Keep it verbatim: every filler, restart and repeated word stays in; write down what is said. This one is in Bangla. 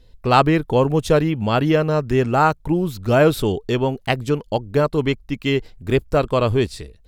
ক্লাবের কর্মচারী মারিয়ানা দে লা ক্রুজ গায়োসো এবং একজন অজ্ঞাত ব্যক্তিকে গ্রেপ্তার করা হয়েছে।